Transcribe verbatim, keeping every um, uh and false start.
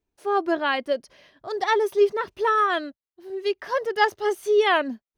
vorbereitet und alles lief nach Plan. Wie konnte das passieren?